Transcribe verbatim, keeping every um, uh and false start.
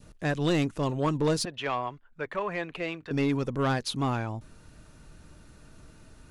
At length, on one blessed jom, the Kohen came to me with a bright smile.